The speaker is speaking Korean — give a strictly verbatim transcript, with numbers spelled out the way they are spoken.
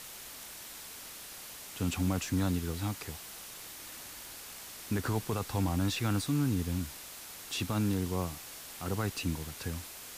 저는 정말 중요한 일이라고 생각해요. 근데 그것보다 더 많은 시간을 쏟는 일은 집안일과 아르바이트인 것 같아요.